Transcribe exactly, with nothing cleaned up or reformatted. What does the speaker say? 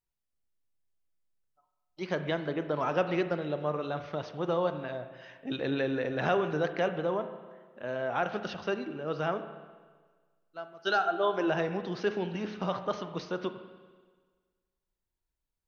دي كانت جامده جدا، وعجبني جدا لما لما اسمه ده هو إن- ال- ال- ال- الهاوند ده الكلب دون. آه، عارف انت الشخصيه دي اللي هو ذا هاوند، لما طلع قال لهم اللي هيموت وسيفه نضيف هغتصب جثته.